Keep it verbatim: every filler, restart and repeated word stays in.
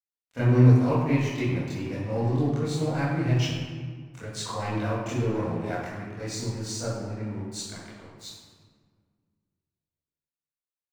Trembling with outraged dignity and no little personal apprehension, Fritz climbed out to the road after replacing his suddenly removed spectacles.